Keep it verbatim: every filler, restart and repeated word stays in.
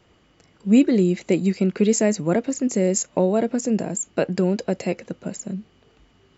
We believe that you can criticize what a person says or what a person does, but don't attack the person.